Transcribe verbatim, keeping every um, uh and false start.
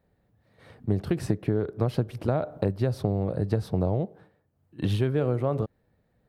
Mais le truc, c'est que dans ce chapitre-là, elle dit à son, elle dit à son daron, je vais rejoindre